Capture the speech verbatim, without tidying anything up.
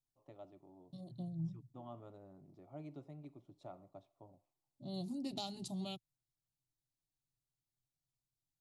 같아가지고 어, 같이 어. 운동하면은 이제 활기도 생기고 좋지 않을까 싶어. 어, 근데 나는 정말